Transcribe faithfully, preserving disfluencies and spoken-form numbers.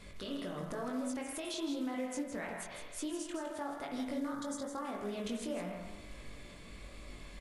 Ginkgo, though in his vexation he muttered some threats, seems to have felt that he could not justifiably interfere.